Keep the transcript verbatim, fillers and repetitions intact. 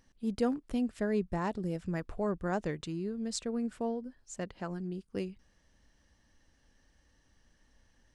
"You don't think very badly of my poor brother, do you, Mister Wingfold?" said Helen meekly.